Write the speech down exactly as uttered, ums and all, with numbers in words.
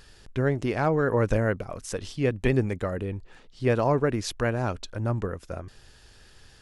During the hour or thereabouts that he had been in the garden, he had already spread out a number of them.